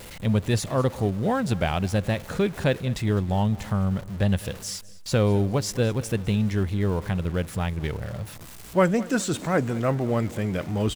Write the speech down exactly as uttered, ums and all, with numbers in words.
And what this article warns about is that that could cut into your long-term benefits. So what's the what's the danger here, or kind of the red flag to be aware of? Well, I think this is probably the number one thing that most